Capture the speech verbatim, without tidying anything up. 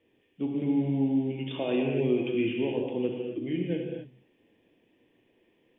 Donc nous, nous travaillons euh, tous les jours pour notre commune.